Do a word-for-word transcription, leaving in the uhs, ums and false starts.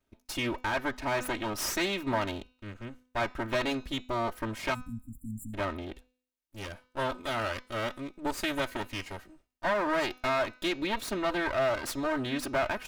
to advertise that you'll save money mm-hmm. by preventing people from shopping for things you don't need. Yeah. Well, all right. Uh, we'll save that for the future. All right. Uh, Gabe, we have some other, uh, some more news about actually